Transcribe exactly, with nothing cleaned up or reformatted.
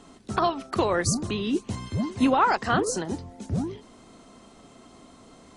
Of course, B. You are a consonant.